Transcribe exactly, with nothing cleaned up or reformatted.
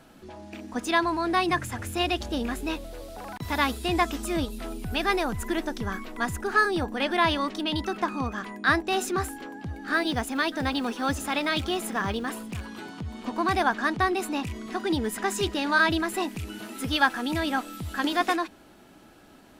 こちらも問題なく作成できていますね。ただいってんだけ注意。メガネを作るときはマスク範囲をこれぐらい大きめに取った方が安定します。範囲が狭いと何も表示されないケースがあります。ここまでは簡単ですね。特に難しい点はありません。次は髪の色、髪型の